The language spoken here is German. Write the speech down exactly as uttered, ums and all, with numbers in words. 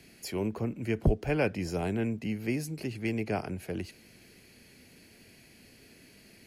konnten wir Propeller designen, die wesentlich weniger anfällig